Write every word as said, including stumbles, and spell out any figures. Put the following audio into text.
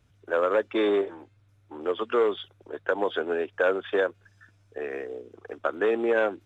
La verdad que nosotros estamos en una instancia eh, en pandemia,